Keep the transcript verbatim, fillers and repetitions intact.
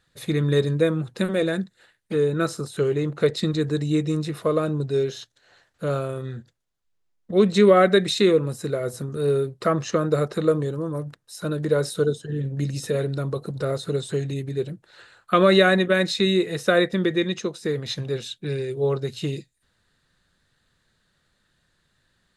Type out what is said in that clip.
filmlerinde muhtemelen e, nasıl söyleyeyim kaçıncıdır, yedinci falan mıdır? Am, O civarda bir şey olması lazım. E, tam şu anda hatırlamıyorum ama sana biraz sonra söyleyeyim. Bilgisayarımdan bakıp daha sonra söyleyebilirim. Ama yani ben şeyi Esaretin Bedeli'ni çok sevmişimdir. E, oradaki